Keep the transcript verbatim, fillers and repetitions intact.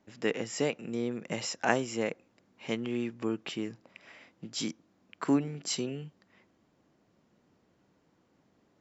the exact name as Isaac Henry Burkill, Jit Koon Ch'ng